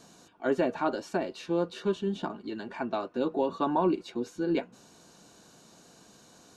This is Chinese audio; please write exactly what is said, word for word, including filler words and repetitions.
而在他的赛车车身上也能看到德国和毛里求斯两